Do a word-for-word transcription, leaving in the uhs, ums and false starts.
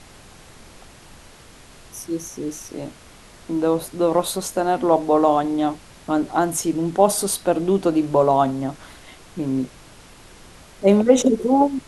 Sì, sì, sì. Devo- dovrò sostenerlo a Bologna, an- anzi in un posto sperduto di Bologna. Quindi. E invece tu?